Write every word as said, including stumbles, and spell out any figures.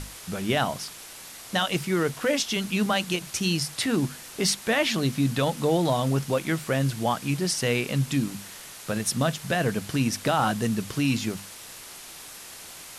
everybody else. Now, if you're a Christian, you might get teased too, especially if you don't go along with what your friends want you to say and do. But it's much better to please God than to please your